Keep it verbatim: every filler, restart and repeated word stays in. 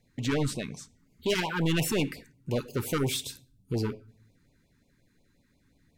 Jones things. Yeah, I mean, I think the the first was it